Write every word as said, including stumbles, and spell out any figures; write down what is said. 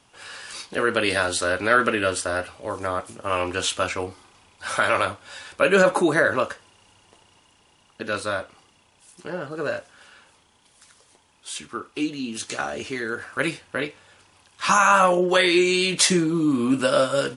Everybody has that, and everybody does that, or not. I'm just special. I don't know. But I do have cool hair, look. It does that. Yeah, look at that. Super eighties guy here. Ready? Ready? Highway to the